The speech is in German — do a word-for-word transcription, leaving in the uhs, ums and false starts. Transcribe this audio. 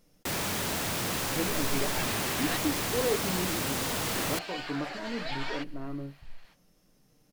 Wird entweder angeschnitten oder ich nehme ihn. Wir machen eine Blutentnahme.